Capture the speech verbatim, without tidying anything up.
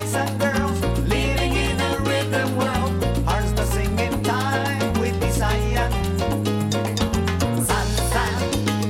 Some girls living in a rhythm world, hearts to sing in time with desire.